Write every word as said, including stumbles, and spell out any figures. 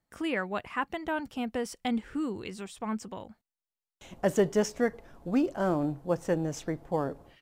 clear what happened on campus and who is responsible. As a district, we own what's in this report.